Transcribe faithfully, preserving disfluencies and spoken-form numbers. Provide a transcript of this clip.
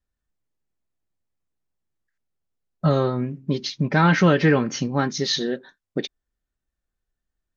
嗯，你你刚刚说的这种情况，其实。